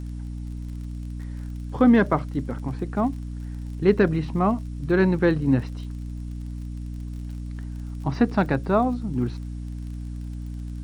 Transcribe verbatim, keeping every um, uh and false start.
Première partie par conséquent, l'établissement de la nouvelle dynastie. En sept cent quatorze, nous le